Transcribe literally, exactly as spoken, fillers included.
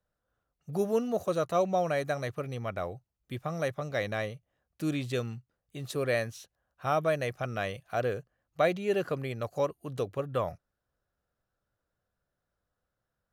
गुबुन मख'जाथाव मावनाय-दांनायफोरनि मादाव बिफां-लाइफां गायनाय, टुरिज्म, इन्सुरेन्स, हा बायनाय-फाननाय आरो बायदि रोखोमनि नखर उद्यगफोर दं।